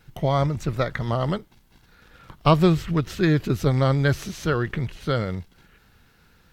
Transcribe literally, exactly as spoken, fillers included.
requirements of that commandment. Others would see it as an unnecessary concern.